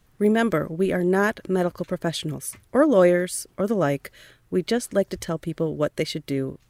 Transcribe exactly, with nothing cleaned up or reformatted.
Remember, we are not medical professionals or lawyers or the like. We just like to tell people what they should do